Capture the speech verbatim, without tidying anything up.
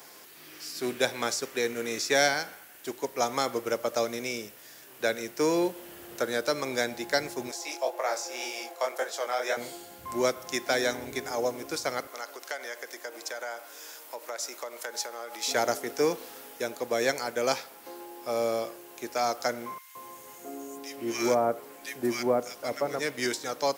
sudah masuk di Indonesia cukup lama beberapa tahun ini, dan itu ternyata menggantikan fungsi operasi konvensional yang buat kita yang mungkin awam itu sangat menakutkan ya ketika bicara operasi konvensional di syaraf itu. Yang kebayang adalah uh, kita akan dibuat dibuat, dibuat apa namanya biusnya total,